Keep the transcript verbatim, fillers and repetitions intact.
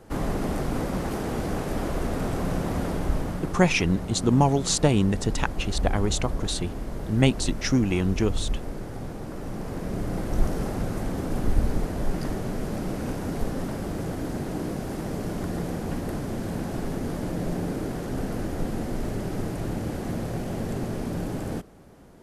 Oppression is the moral stain that attaches to aristocracy and makes it truly unjust.